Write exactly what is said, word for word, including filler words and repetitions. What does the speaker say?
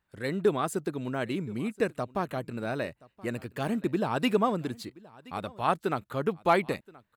ரெண்டு மாசத்துக்கு முன்னாடி மீட்டர் தப்பா காட்டுனதால எனக்கு கரண்ட் பில் அதிகமா வந்துருச்சு, அத பார்த்து நான் கடுப்பாயிட்டேன்.